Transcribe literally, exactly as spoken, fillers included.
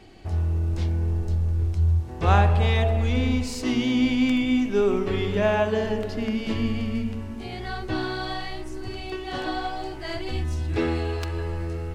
Why can't we see the reality? In our minds we know that it's true.